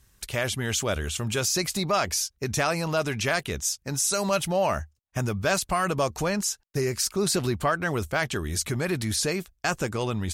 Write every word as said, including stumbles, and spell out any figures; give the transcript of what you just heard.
Cashmere sweaters from just sixty bucks, Italian leather jackets, and so much more. And the best part about Quince, they exclusively partner with factories committed to safe, ethical, and